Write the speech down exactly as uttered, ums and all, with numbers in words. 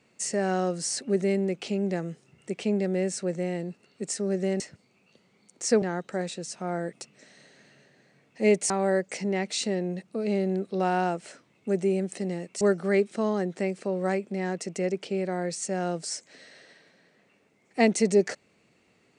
ourselves within the kingdom. The kingdom is within. It's within. So in our precious heart. It's our connection in love with the infinite. We're grateful and thankful right now to dedicate ourselves and to declare